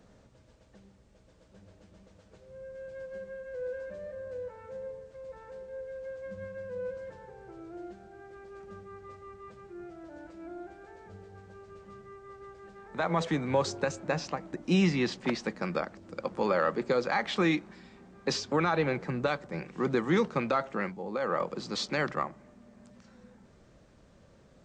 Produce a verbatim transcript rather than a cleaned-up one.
That must be the most, that's, that's like the easiest piece to conduct, a bolero, because actually it's, we're not even conducting. The real conductor in bolero is the snare drum.